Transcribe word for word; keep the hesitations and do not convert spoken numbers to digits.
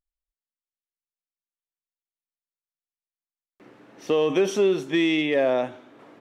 So this is the uh,